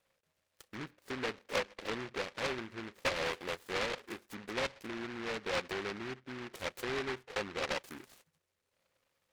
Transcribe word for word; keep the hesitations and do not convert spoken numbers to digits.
Nicht zuletzt aufgrund der Eigentumsverhältnisse ist die Blattlinie der Dolomiten katholisch-konservativ.